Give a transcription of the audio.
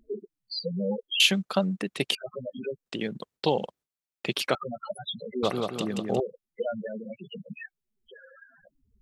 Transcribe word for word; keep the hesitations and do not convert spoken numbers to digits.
その瞬間で的確な色っていうのと、的確な形の色っていうのを選んであげなきゃいけない。